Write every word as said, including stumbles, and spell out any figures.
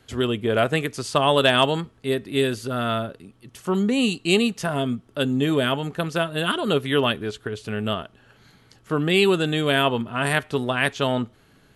It's really good. I think it's a solid album. It is, uh, for me, anytime a new album comes out, and I don't know if you're like this, Kristen, or not. For me, with a new album, I have to latch on